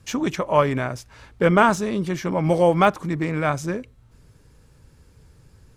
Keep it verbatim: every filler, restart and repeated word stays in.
چوبی که آینه است. به محض اینکه شما مقاومت کنی به این لحظه،